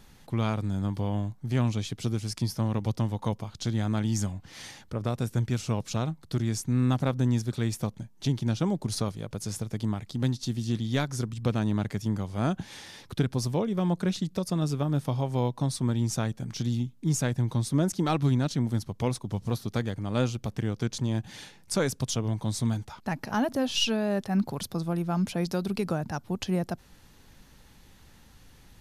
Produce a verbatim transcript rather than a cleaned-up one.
okularny, no bo wiąże się przede wszystkim z tą robotą w okopach, czyli analizą, prawda? To jest ten pierwszy obszar, który jest naprawdę niezwykle istotny. Dzięki naszemu kursowi A P C Strategii Marki będziecie wiedzieli, jak zrobić badanie marketingowe, które pozwoli wam określić to, co nazywamy fachowo consumer insightem, czyli insightem konsumenckim, albo inaczej mówiąc po polsku, po prostu tak jak należy, patriotycznie, co jest potrzebą konsumenta. Tak, ale też ten kurs pozwoli wam przejść do drugiego etapu, czyli etap